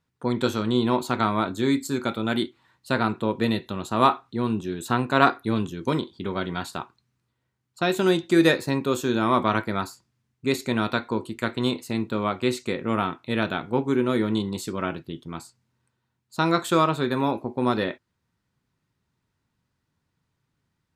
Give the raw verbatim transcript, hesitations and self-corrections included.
ポイント賞にいのサガンはじゅうい通過となり、サガンとベネットの差はよんじゅうさんからよんじゅうごに広がりました。最初のいっ球で先頭集団はばらけます。ゲシュケのアタックをきっかけに先頭はゲシュケ、ロラン、エラダ、ゴグルのよにんに絞られていきます。山岳賞争いでもここまで